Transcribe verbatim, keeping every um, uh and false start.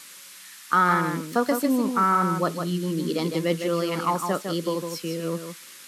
Um, focusing on what you need individually and also able to